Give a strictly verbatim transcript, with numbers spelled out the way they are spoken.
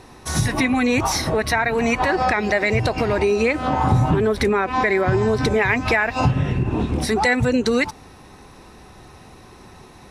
Să fim uniți, o țară unită, că am devenit o colonie în ultima perioadă, în ultimii ani chiar suntem vânduți.